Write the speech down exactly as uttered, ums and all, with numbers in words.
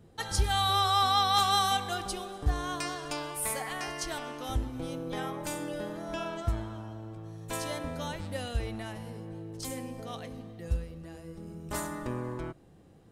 Cho đôi chúng ta sẽ chẳng còn nhìn nhau nữa trên cõi đời này, trên cõi đời này.